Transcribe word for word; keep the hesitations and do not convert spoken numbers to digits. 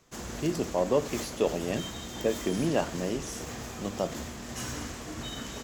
Prise par d'autres historiens tels que Millar Meiss notamment.